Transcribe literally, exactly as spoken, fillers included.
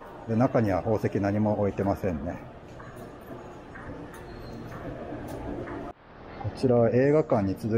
で、中には宝石何も置いてませんね。こちらは映画館に続